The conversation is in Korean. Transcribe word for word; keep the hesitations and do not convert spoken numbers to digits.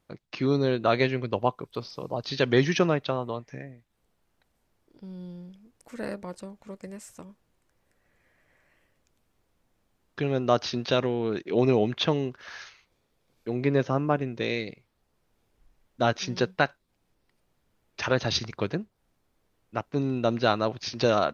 기운을 나게 해준 건 너밖에 없었어. 나 진짜 매주 전화했잖아, 너한테. 음, 그래, 맞아. 그러긴 했어. 그러면 나 진짜로 오늘 엄청 용기 내서 한 말인데, 나 진짜 음, 딱 잘할 자신 있거든? 나쁜 남자 안 하고 진짜